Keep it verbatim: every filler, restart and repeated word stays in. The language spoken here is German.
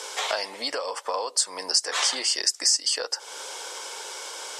Ein Wiederaufbau zumindest der Kirche ist gesichert.